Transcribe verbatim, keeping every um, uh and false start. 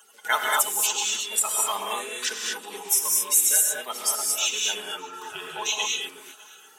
Prawie całości zachowamy, przebudowując to miejsce, uważnie stanie siedem, osiem